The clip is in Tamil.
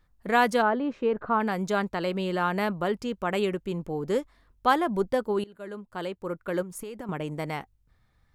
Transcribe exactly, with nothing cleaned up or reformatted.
ராஜா அலி ஷேர் கான் அஞ்சான் தலைமையிலான பல்டி படையெடுப்பின் போது பல புத்த கோயில்களும் கலைப்பொருட்களும் சேதமடைந்தன.